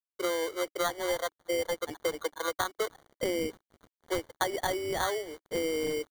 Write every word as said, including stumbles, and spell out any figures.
nuestro, nuestro año de, de récord histórico. Por lo tanto, eh, pues hay, hay, hay eh,